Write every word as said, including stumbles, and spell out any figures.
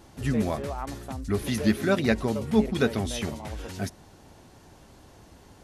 du mois. L'Office des fleurs y accorde beaucoup d'attention.